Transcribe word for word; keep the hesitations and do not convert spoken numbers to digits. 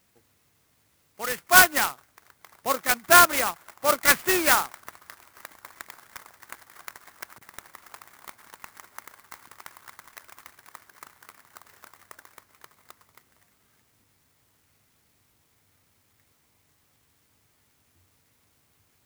por España, por Cantabria, por Castilla.